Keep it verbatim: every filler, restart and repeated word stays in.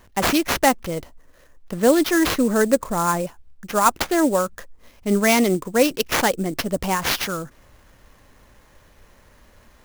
As he expected, the villagers who heard the cry dropped their work and ran in great excitement to the pasture.